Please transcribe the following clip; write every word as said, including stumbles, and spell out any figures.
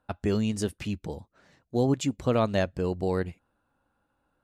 billions of people, what would you put on that billboard?